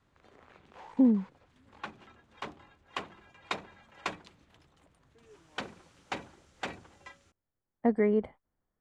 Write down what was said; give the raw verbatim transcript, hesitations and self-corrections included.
Hmm. Agreed.